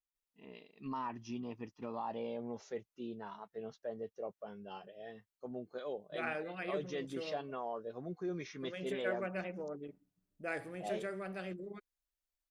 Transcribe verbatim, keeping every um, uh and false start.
eh, margine per trovare un'offertina per non spendere troppo e andare, eh. Comunque, oh, è il- Dai, è- no, io oggi è il comincio, diciannove, comunque io mi ci comincio metterei già a a... guardare i voli. Dai, comincio già eh, a guardare i voli.